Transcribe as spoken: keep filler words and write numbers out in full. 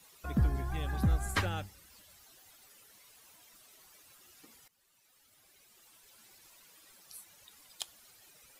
Który nie można zostawić.